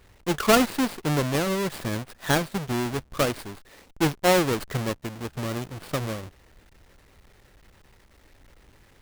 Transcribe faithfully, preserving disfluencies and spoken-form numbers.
A crisis in the narrower sense has to do with prices, is always connected with money in some way.